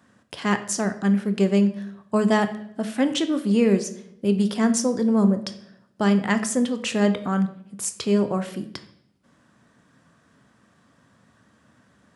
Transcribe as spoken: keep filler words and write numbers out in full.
cats are unforgiving, or that a friendship of years may be cancelled in a moment by an accidental tread on its tail or feet.